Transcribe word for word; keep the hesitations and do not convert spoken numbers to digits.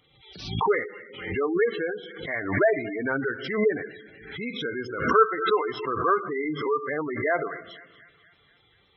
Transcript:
Quick, delicious, and ready in under two minutes. Pizza is the perfect choice for birthdays or family gatherings.